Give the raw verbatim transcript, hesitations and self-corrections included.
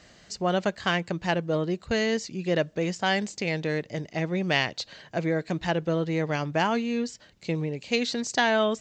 It's one-of-a-kind compatibility quiz. You get a baseline standard in every match of your compatibility around values, communication styles,